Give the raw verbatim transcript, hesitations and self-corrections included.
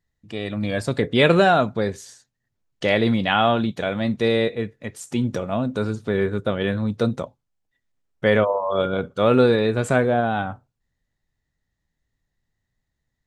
que el universo que pierda, pues queda eliminado, literalmente e- extinto, ¿no? Entonces, pues eso también es muy tonto. Pero eh, todo lo de esa saga,